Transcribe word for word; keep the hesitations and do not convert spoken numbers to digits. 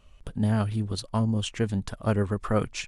But now he was almost driven to utter reproach.